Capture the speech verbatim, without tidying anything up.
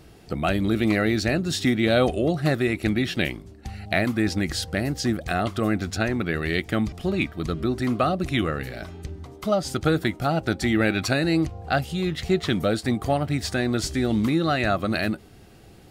The main living areas and the studio all have air conditioning. And there's an expansive outdoor entertainment area complete with a built-in barbecue area. Plus, the perfect partner to your entertaining, a huge kitchen boasting quality stainless steel Miele oven and